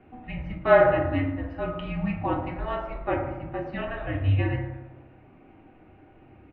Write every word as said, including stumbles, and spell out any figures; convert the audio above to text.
Principalmente, el Sol Kiwi continúa sin participación en relieve.